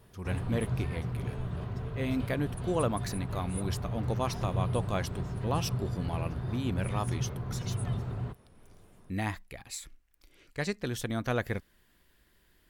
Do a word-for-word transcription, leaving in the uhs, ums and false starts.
merkkihenkilö. Enkä nyt kuolemaksenikaan muista, onko vastaavaa tokaistu laskuhumalan viime ravistuksesta. Nähkääs. Käsittelyssäni on tällä kertaa